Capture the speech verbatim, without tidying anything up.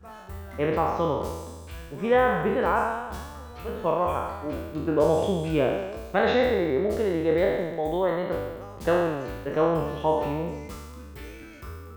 E le passano. Tidak benar. بتفرحك وبتبقى مبسوط بيها. فانا شايف ممكن الايجابيات في الموضوع ان انت تكون تكون صحاب فيهم